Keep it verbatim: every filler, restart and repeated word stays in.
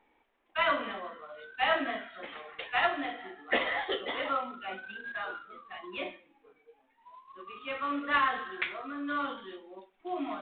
Pełne łowory, pełne stodoły, pełne pudła. Żeby wam gaźnika ucieka nie sypał. Żeby się wam darzyło, mnożyło, kumo